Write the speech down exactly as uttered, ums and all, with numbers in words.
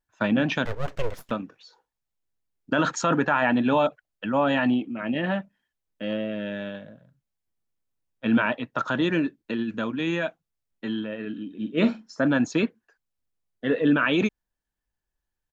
فاينانشال ريبورتنج ستاندردز. ده الاختصار بتاعها، يعني اللي هو اللي هو يعني معناها آه المع... التقارير الدوليه الايه استنى نسيت المعايير